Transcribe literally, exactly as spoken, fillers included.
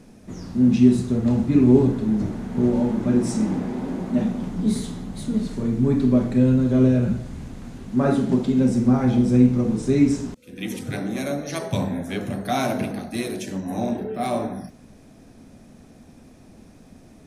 um dia se tornar um piloto ou algo parecido. É, isso, isso mesmo. Foi muito bacana, galera. Mais um pouquinho das imagens aí para vocês. Que drift para mim era no Japão, né? Veio para cá, era brincadeira, tirou uma onda e tal.